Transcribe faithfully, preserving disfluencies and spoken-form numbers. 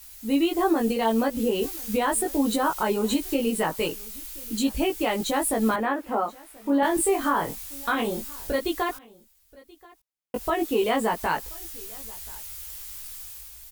विविध मंदिरांमध्ये व्यासपूजा आयोजित केली जाते, जिथे त्यांच्या सन्मानार्थ फुलांचे हार आणि प्रतिकात्मक अर्पण केल्या जातात।